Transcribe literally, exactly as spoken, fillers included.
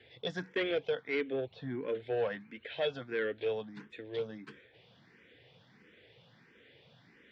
is a thing that they're able to avoid because of their ability to really